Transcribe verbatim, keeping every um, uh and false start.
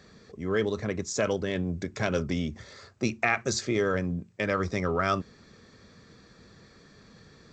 You were able to kind of get settled in to kind of the the atmosphere and, and everything around.